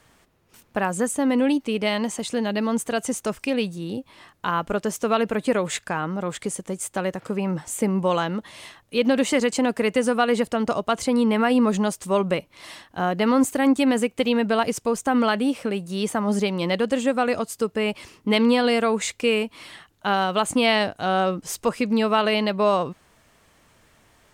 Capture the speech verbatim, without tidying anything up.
V Praze se minulý týden sešly na demonstraci stovky lidí a protestovali proti rouškám. Roušky se teď staly takovým symbolem. Jednoduše řečeno kritizovali, že v tomto opatření nemají možnost volby. Demonstranti, mezi kterými byla i spousta mladých lidí, samozřejmě nedodržovali odstupy, neměli roušky, vlastně zpochybňovali nebo